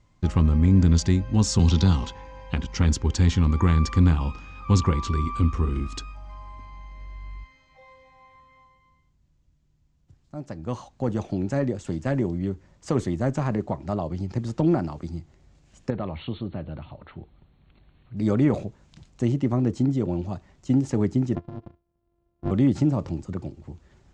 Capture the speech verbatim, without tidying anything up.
from the Ming Dynasty was sorted out, and transportation on the Grand Canal was greatly improved. 让整个过去洪灾流、水灾流域受水灾灾害的广大老百姓，特别是东南老百姓，得到了实实在在的好处，有利于这些地方的经济文化、经社会经济，有利于清朝统治的巩固。